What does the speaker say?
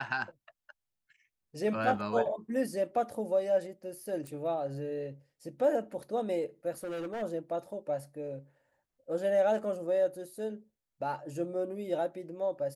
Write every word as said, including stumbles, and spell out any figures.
J'aime Ouais, pas bah ouais. trop, en plus, j'aime pas trop voyager tout seul, tu vois. J'ai- C'est pas pour toi, mais personnellement, j'aime pas trop parce que, en général, quand je voyage tout seul, bah, je m'ennuie rapidement parce